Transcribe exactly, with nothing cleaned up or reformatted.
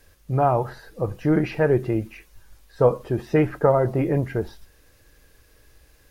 Mauss, of Jewish heritage, sought to safeguard the interests.